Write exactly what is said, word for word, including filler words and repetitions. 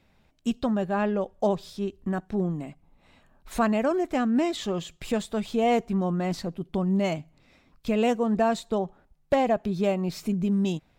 ή το μεγάλο όχι να πούνε. Φανερώνεται αμέσως ποιος το έχει έτοιμο μέσα του το ναι και λέγοντας το πέρα πηγαίνει στην τιμή